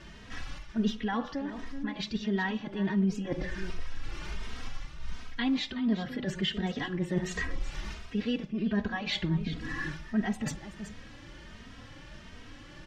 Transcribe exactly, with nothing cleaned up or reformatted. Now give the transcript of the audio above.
Und ich glaubte, meine Stichelei hätte ihn amüsiert. Eine Stunde war für das Gespräch angesetzt. Wir redeten über drei Stunden. Und als das... Als das